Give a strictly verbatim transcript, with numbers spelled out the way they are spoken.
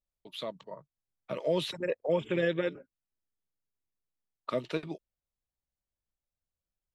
doksan puan. Hani on sene on sene evvel, kan tabii